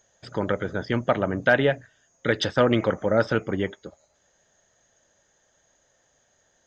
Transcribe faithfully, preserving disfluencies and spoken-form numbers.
con representación parlamentaria rechazaron incorporarse al proyecto.